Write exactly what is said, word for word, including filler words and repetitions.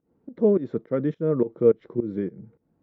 Pho is a traditional local cuisine.